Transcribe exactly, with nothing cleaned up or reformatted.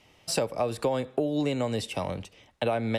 myself, I was going all in on this challenge, and I